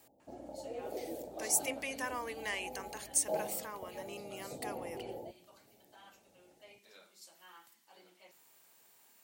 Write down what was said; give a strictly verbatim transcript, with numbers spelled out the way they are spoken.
Does dim byd ar ôl i'w wneud ond ateb yr athrawon yn union gywir.